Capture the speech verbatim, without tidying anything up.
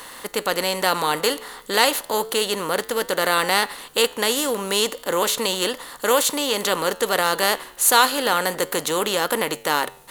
இரண்டாயிரத்தி பதினைந்தாம் ஆண்டில் லைஃப் ஓகேயின் மருத்துவ தொடரான ஏக் நயி உம்மீத் ரோஷ்னியில் ரோஷ்னி என்ற மருத்துவராக சாஹில் ஆனந்துக்கு ஜோடியாக நடித்தார்.